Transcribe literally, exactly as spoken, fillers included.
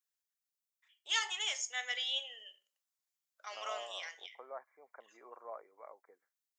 يعني ناس معماريين عمراني اه يعني. وكل واحد فيهم كان بيقول رأيه بقى وكده.